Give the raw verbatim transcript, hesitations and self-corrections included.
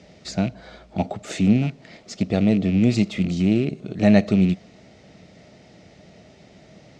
ça, en coupe fine, ce qui permet de mieux étudier l'anatomie du